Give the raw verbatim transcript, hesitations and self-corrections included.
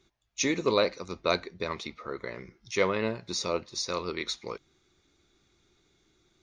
Due to the lack of a bug bounty program, Joanna decided to sell her exploit.